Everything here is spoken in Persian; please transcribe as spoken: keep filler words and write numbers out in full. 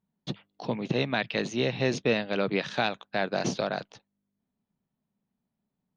کمیته مرکزی حزب انقلابی خلق در دست دارد.